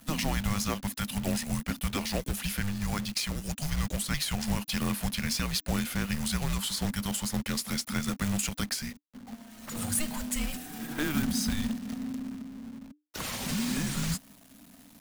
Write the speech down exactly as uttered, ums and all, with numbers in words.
D'argent et de hasard peuvent être dangereux. Perte d'argent, conflits familiaux, addiction. Retrouvez nos conseils sur joueurs tiret info tiret service point f r et au zéro neuf soixante-quatorze soixante-quinze treize treize. Appel non surtaxé. Vous écoutez R M C.